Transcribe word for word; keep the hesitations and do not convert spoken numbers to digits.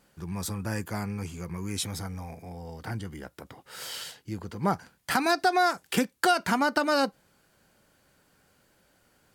まあ、その大寒の日がまあ上島さんの誕生日だったということ、まあたまたま結果たまたまだった